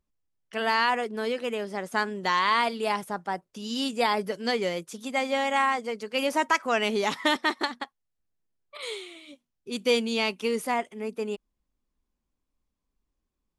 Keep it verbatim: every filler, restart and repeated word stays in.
Claro, no, yo quería usar sandalias, zapatillas. yo- no, yo de chiquita yo era, yo, yo quería usar tacones ya. Y tenía que usar, no, y tenía